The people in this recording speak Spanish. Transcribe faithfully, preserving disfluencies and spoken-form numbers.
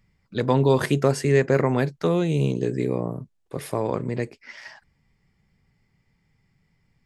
Le pongo ojito así de perro muerto y les digo, por favor, mira,